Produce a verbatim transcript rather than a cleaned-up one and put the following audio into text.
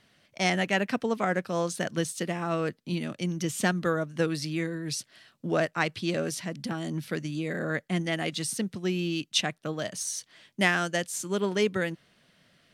And I got a couple of articles that listed out, you know, in December of those years, what I P Os had done for the year. And then I just simply checked the lists. Now, that's a little labor